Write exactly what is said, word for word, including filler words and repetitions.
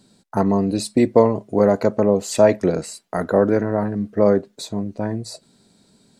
Among these people were a couple of cyclists, a gardener unemployed sometimes.